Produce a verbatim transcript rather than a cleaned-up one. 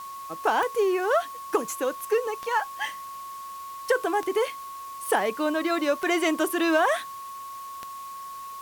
パーティーよ。ごちそう作んなきゃ。ちょっと待ってて。最高の料理をプレゼントするわ。